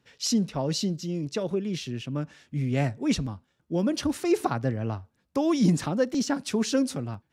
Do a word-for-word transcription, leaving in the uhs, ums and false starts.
信条、信经、教会历史、什么语言。为什么？我们成非法的人了，都隐藏在地下求生存了。